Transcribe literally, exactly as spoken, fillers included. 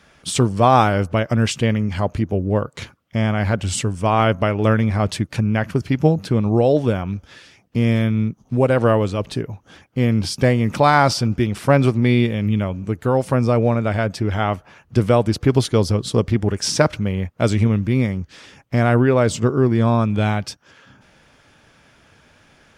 survive by understanding how people work. And I had to survive by learning how to connect with people, to enroll them in whatever I was up to, in staying in class and being friends with me. And, you know, the girlfriends I wanted, I had to have developed these people skills so, so that people would accept me as a human being. And I realized early on that